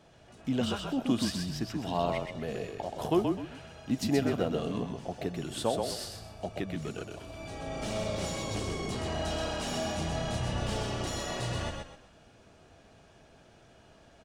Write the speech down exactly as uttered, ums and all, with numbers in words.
Il raconte aussi cet ouvrage, mais en creux, l'itinéraire d'un homme en quête de sens, en quête du bonheur.